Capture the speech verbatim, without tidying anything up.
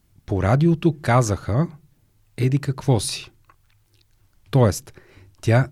по радиото казаха еди какво си. Тоест, тя